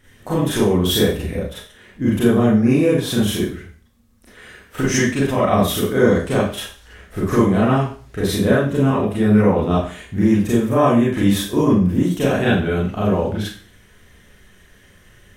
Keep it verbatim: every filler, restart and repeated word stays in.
kontroll och säkerhet, utövar mer censur. Förtrycket har alltså ökat, för kungarna, presidenterna och generalerna vill till varje pris undvika ännu en arabisk